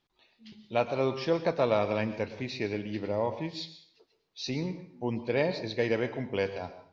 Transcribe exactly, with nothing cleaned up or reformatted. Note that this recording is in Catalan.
La traducció al català de la interfície de LibreOffice cinc punt tres és gairebé completa.